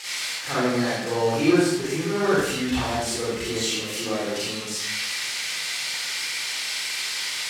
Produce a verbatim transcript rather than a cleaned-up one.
coming in that goal. He was, he was rumored a few times to go to P S G and a few other teams.